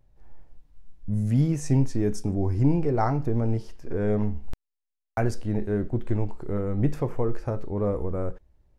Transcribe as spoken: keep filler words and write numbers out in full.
Wie sind sie jetzt wohin gelangt, wenn man nicht ähm, alles ge äh, gut genug äh, mitverfolgt hat oder, oder